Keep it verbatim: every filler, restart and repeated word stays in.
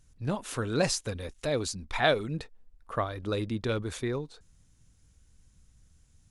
"Not for less than a thousand pound," cried Lady Durbeyfield.